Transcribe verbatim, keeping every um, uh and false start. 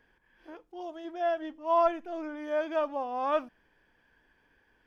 ผมมีแม่มีพ่อที่ต้องเลี้ยงอะบอส